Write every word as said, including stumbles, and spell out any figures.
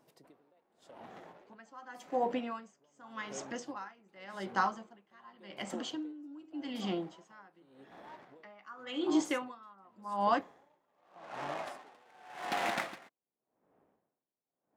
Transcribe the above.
Começou a dar, tipo, opiniões que são mais pessoais dela e tal. Eu falei, caralho, velho, essa bicha é muito inteligente, sabe? É, além de ser uma, uma ótima...